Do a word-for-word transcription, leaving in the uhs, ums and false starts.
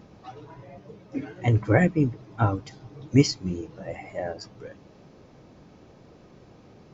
and grabbing out, missed me by a hair's breadth.